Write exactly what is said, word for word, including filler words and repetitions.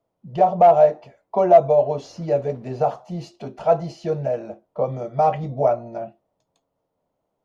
Garbarek collabore aussi avec des artistes traditionnels comme Marie Boine.